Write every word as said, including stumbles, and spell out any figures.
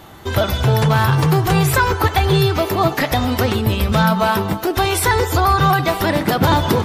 farko ba, bai san kuɗi ba ko kaɗan bai nema ba, bai san tsoro da fargaba ko